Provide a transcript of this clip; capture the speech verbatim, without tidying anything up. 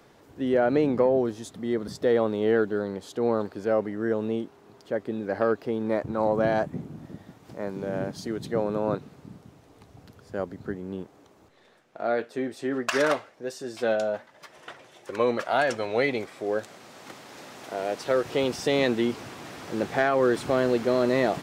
The uh, main goal is just to be able to stay on the air during the storm, because that'll be real neat. Check into the hurricane net and all that, and uh, see what's going on. So that'll be pretty neat. Alright, tubes, here we go. This is uh, the moment I have been waiting for. Uh, it's Hurricane Sandy, and the power has finally gone out.